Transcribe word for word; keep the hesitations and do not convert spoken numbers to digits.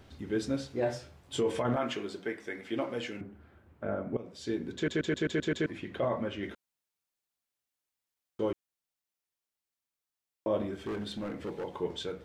your business. Yes. So financial is a big thing. If you're not measuring, um, well, the, the two, two, two, two, two, two, two, if you can't measure your body, the famous American football coach said,